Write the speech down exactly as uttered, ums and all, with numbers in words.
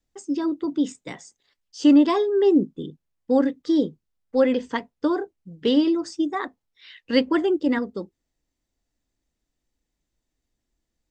y autopistas. Generalmente, ¿por qué? Por el factor velocidad. Recuerden que en autopistas